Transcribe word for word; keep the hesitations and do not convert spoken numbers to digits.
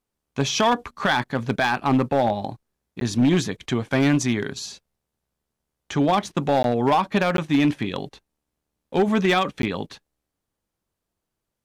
The sharp crack of the bat on the ball is music to a fan's ears. To watch the ball rocket out of the infield, over the outfield,